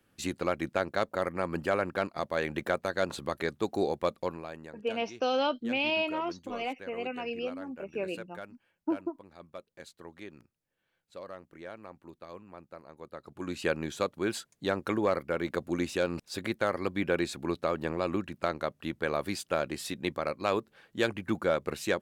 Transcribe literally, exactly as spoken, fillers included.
Setelah ditangkap karena menjalankan apa yang dikatakan sebagai toko obat online yang canggih, todo, yang diduga menjual steroid yang dilarang dan diresepkan dan penghambat estrogen. Seorang pria enam puluh tahun mantan anggota kepolisian New South Wales yang keluar dari kepolisian sekitar lebih dari sepuluh tahun yang lalu ditangkap di Bella Vista di Sydney Barat Laut yang diduga bersiap